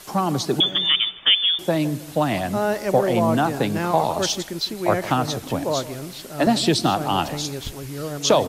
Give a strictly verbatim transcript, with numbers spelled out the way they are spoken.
promise that thing plan uh, for a nothing now, cost course, or consequence. Uh, and that's just not honest. So